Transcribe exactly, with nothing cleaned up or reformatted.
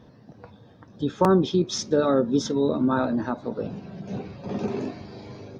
Deformed hips that are visible a mile and a half away.